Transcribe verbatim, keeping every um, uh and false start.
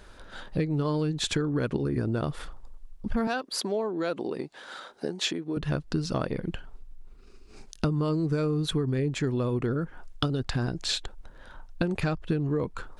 acknowledged her readily enough, perhaps more readily than she would have desired. Among those were Major Loder, unattached, and Captain Rook,